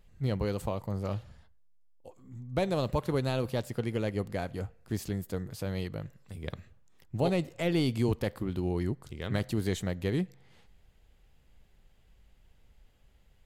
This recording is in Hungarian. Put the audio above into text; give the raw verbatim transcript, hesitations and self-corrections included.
Mi a bajod a Falconzzal? Benne van a pakliba, hogy náluk játszik a liga legjobb gábja, Chris Lindstrom személyében. Igen. Van egy elég jó tackle duójuk, Matthews és McGarry.